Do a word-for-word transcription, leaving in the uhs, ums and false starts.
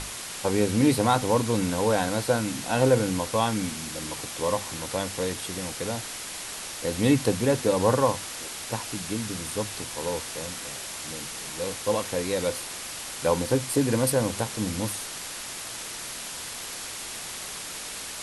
طب يا زميلي، سمعت برضو ان هو يعني مثلا اغلب المطاعم، لما كنت بروح المطاعم فرايد تشيكن وكده، يا زميلي التتبيله بتبقى بره تحت الجلد بالظبط وخلاص، فاهم يعني؟ اللي هو الطبقه الخارجيه بس. لو مسكت صدر مثلا وفتحته من النص.